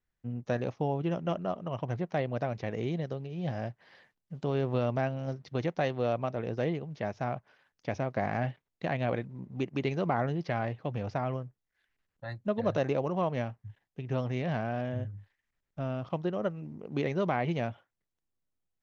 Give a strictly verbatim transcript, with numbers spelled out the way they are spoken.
Ừ, tài liệu phô chứ nó nó nó, nó còn không thèm chép tay mà người ta còn chả để ý, nên tôi nghĩ hả, tôi vừa mang vừa chép tay vừa mang tài liệu giấy thì cũng chả sao, chả sao cả. Thế anh à bị bị, bị đánh dấu bàn luôn chứ trời, không hiểu sao luôn. Đây, Nó cũng là tài liệu mà đúng không nhỉ? Bình thường thì hả, ừ. ờ, không tới nỗi là bị đánh dấu bài chứ nhỉ.